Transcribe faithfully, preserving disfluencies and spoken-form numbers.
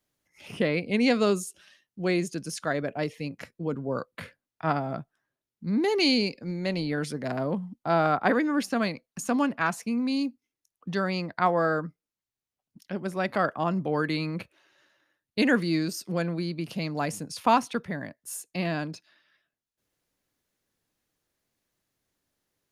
Okay, any of those ways to describe it, I think would work. Uh, many, many years ago, uh, I remember someone someone asking me during our it was like our onboarding interviews when we became licensed foster parents, and